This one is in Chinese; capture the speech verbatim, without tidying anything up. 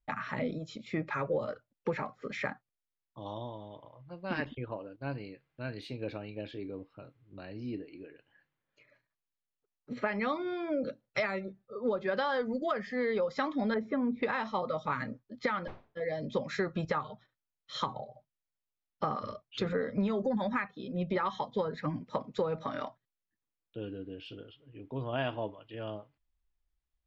还一起去爬过不少次山。哦，那那还挺好的。嗯、那你那你性格上应该是一个很蛮毅的一个人。反正，哎呀，我觉得如果是有相同的兴趣爱好的话，这样的人总是比较好。呃，就是你有共同话题，你比较好做成朋作为朋友。对对对，是的，是的，有共同爱好嘛，这样